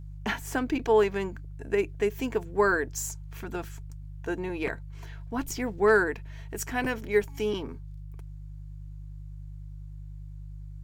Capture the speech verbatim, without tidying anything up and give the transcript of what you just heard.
some people even, they, they think of words for the the new year. What's your word? It's kind of your theme.